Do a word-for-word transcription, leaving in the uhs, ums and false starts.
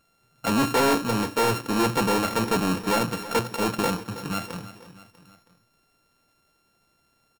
Allí fue donde fue descubierto por un agente de identidad de Scott Oakland International.